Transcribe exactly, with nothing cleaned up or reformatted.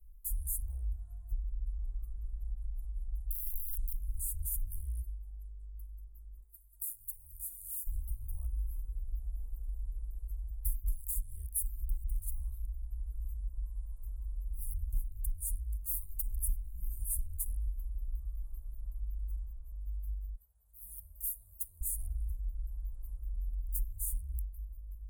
接四楼。无形商业，精装艺社公馆，品牌企业总部大厦，万通中心，杭州从未曾见。万通中心，中心